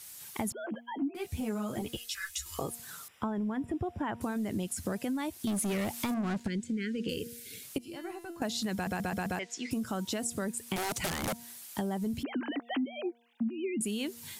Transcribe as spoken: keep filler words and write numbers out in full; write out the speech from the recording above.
as well as automated payroll and H R tools, all in one simple platform that makes work and life easier and more fun to navigate. If you ever have a question about it, you can call JustWorks anytime, eleven p.m. on Sunday, New Year's Eve,